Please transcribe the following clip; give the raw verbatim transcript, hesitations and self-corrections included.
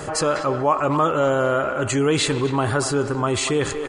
a, a, a, a duration with my Hazrat, my Shaykh,